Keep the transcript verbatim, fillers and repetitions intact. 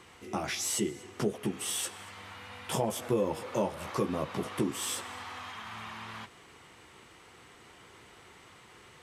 H C pour tous. Transport hors du commun pour tous.